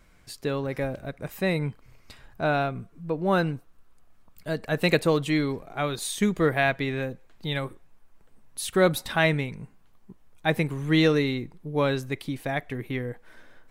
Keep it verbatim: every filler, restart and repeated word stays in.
still like a, a, a thing. Um, but one, I, I think I told you I was super happy that, you know, Scrubs' timing, I think, really was the key factor here.